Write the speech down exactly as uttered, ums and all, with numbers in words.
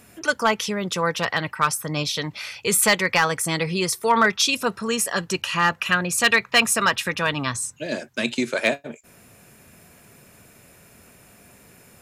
look like here in Georgia and across the nation is Cedric Alexander. He is former chief of police of DeKalb County. Cedric, thanks so much for joining us. Yeah, thank you for having me.